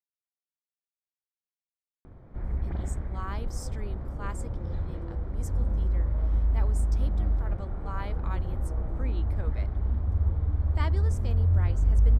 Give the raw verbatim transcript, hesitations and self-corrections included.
In this live stream classic evening of musical theater that was taped in front of a live audience pre-COVID. Fabulous Fanny Brice has been